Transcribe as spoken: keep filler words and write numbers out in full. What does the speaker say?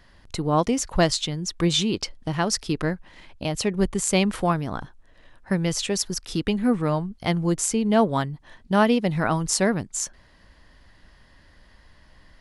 To all these questions, Brigitte, the housekeeper, answered with the same formula. Her mistress was keeping her room and would see no one, not even her own servants.